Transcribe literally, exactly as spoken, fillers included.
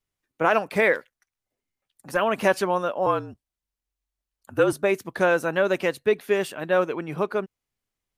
but I don't care because I want to catch them on the on those baits because I know they catch big fish. I know that when you hook them,